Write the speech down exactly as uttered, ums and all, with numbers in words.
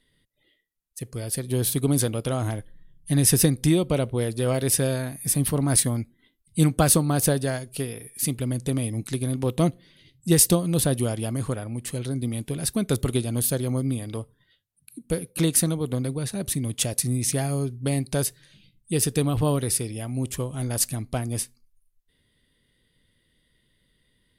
Se puede hacer. Yo estoy comenzando a trabajar en ese sentido para poder llevar esa, esa información en un paso más allá que simplemente medir un clic en el botón. Y esto nos ayudaría a mejorar mucho el rendimiento de las cuentas, porque ya no estaríamos midiendo clics en el botón de WhatsApp, sino chats iniciados, ventas, y ese tema favorecería mucho a las campañas.